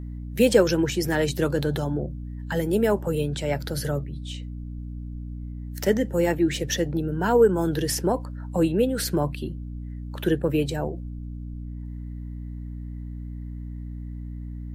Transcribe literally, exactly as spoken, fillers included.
Wiedział, że musi znaleźć drogę do domu, ale nie miał pojęcia, jak to zrobić. Wtedy pojawił się przed nim mały, mądry smok o imieniu Smoki, który powiedział: